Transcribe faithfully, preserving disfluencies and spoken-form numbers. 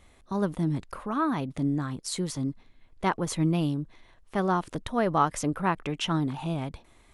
All of them had cried the night Susan, that was her name, fell off the toy box and cracked her china head.